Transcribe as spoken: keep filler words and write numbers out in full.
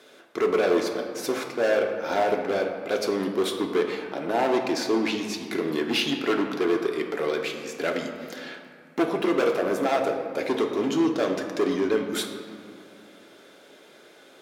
Probrali jsme software, hardware, pracovní postupy a návyky sloužící kromě vyšší produktivity i pro lepší zdraví. Pokud Roberta neznáte, tak je to konzultant, který lidem